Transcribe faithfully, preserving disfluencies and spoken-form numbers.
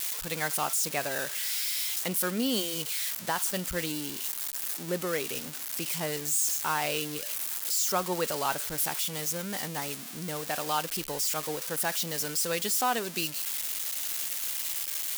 putting our thoughts together. And for me, that's been pretty liberating because I struggle with a lot of perfectionism, and I know that a lot of people struggle with perfectionism. So I just thought it would be